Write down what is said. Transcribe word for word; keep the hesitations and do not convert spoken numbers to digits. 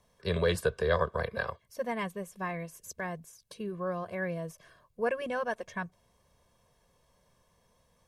in ways that they aren't right now. So then as this virus spreads to rural areas, what do we know about the Trump